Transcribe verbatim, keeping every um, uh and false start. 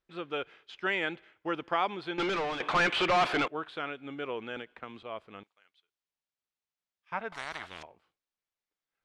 of the strand where the problem is in the middle, and it clamps it off, and it works on it in the middle, and then it comes off and unclamps it. How did that evolve?